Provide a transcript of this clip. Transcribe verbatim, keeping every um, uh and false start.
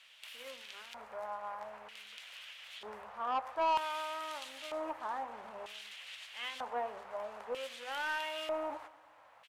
in my bride. We hopped on behind him, and away they did ride.